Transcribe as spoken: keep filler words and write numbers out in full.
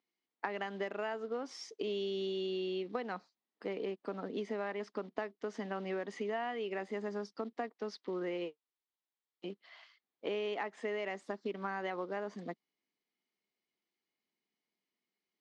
a grandes rasgos y bueno, que, eh, hice varios contactos en la universidad y gracias a esos contactos pude eh, eh, acceder a esta firma de abogados en la